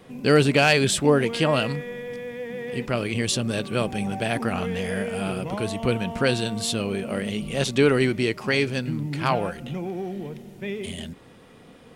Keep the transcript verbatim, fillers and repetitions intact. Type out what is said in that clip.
There was a guy who swore to kill him. You probably can hear some of that developing in the background there uh, because he put him in prison. So, or he has to do it, or he would be a craven coward. And